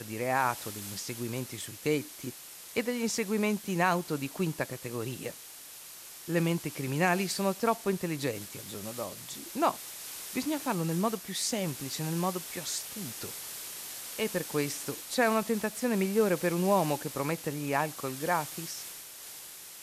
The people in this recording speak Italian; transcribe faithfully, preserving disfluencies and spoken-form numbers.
di reato, degli inseguimenti sui tetti e degli inseguimenti in auto di quinta categoria. Le menti criminali sono troppo intelligenti al giorno d'oggi. No, bisogna farlo nel modo più semplice, nel modo più astuto. E per questo c'è una tentazione migliore per un uomo che promettergli alcol gratis?